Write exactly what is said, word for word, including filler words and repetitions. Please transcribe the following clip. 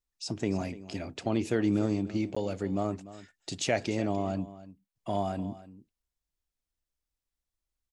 something like, you know, twenty, thirty million people every month to check in on, on